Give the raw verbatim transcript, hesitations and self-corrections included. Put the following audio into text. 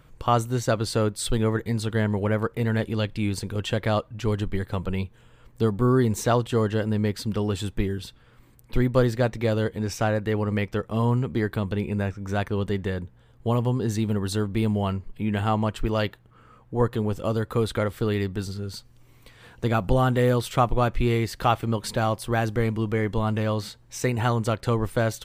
pause this episode, swing over to Instagram or whatever internet you like to use, and go check out Georgia Beer Company. They're a brewery in South Georgia, and they make some delicious beers. Three buddies got together and decided they want to make their own beer company, and that's exactly what they did. One of them is even a Reserve B M one. You know how much we like working with other Coast Guard-affiliated businesses. They got blonde ales, tropical I P As, coffee milk stouts, raspberry and blueberry blonde ales, Saint Helens Oktoberfest,